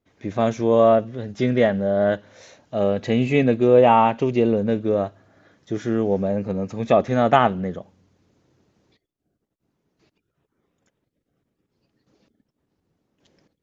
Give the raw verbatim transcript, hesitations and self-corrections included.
比方说很经典的，呃，陈奕迅的歌呀，周杰伦的歌，就是我们可能从小听到大的那种。